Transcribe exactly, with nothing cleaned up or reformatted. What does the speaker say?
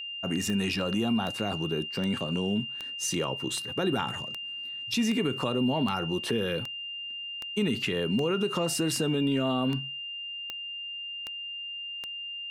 تبعیض نژادی هم مطرح بوده چون این خانم سیاه‌پوسته. ولی به هر حال چیزی که به کار ما مربوطه اینه که مورد کاستر سمنیا هم